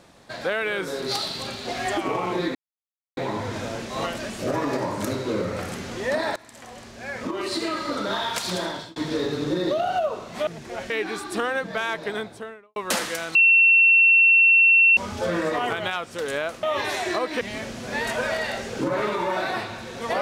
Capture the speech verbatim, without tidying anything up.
There it is. Yeah. Okay, just turn it back and then turn it over again. And now turn it. Yeah. Okay.